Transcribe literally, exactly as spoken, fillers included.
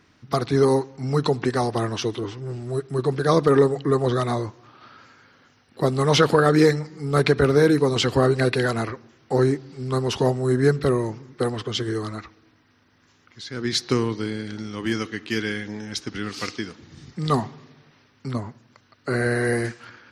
Un partido muy complicado para nosotros, muy, muy complicado, pero lo, lo hemos ganado. Cuando no se juega bien no hay que perder y cuando se juega bien hay que ganar. Hoy no hemos jugado muy bien, pero, pero hemos conseguido ganar. ¿Qué se ha visto del Oviedo que quiere en este primer partido? No, no. Eh,